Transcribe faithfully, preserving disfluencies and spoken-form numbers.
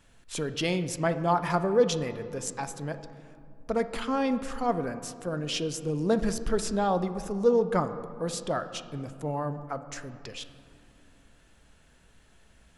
Sir James might not have originated this estimate, but a kind providence furnishes the limpest personality with a little gump or starch in the form of tradition.